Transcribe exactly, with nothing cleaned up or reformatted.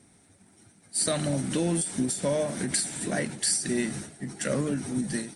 Some of those who saw its flight say it traveled with a